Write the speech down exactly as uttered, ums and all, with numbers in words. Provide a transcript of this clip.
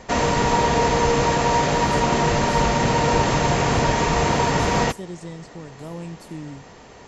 Citizens who are going to